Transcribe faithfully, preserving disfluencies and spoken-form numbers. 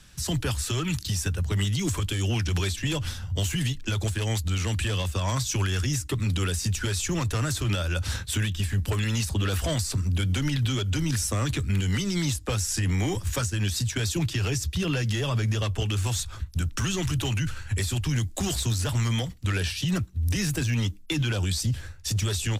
cent personnes qui, cet après-midi, au fauteuil rouge de Bressuire, ont suivi la conférence de Jean-Pierre Raffarin sur les risques de la situation internationale. Celui qui fut Premier ministre de la France de deux mille deux à deux mille cinq ne minimise pas ses mots face à une situation qui respire la guerre avec des rapports de force de plus en plus tendus et surtout une course aux armements de la Chine, des États-Unis et de la Russie. Situation